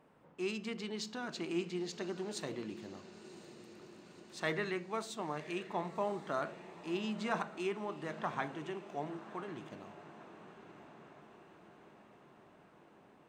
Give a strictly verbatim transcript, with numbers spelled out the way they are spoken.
এই যে জিনিসটা আছে এই জিনিসটাকে তুমি সাইডে লিখে নাও। সাইডে লিখবার সময় এই কম্পাউন্ডটার এই যে এর মধ্যে একটা হাইড্রোজেন কম করে লিখে নাও।